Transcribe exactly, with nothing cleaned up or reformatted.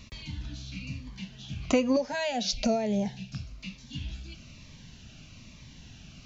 ты глухая что ли